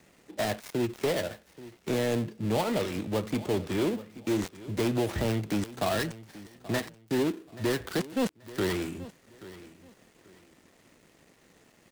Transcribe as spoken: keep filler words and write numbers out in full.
actually care. And normally what people do is they will hang these cards next to their Christmas tree.